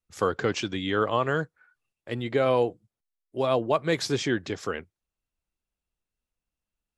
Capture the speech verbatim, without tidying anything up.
for a Coach of the Year honor, and you go, well, what makes this year different?